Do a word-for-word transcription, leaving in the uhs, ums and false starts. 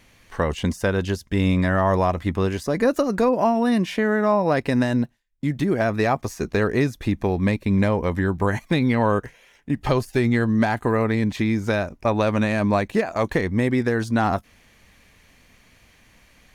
approach instead of just being, there are a lot of people that are just like, let's all go all in, share it all. Like, and then you do have the opposite. There is people making note of your branding or you posting your macaroni and cheese at eleven a.m. Like, yeah, okay, maybe there's not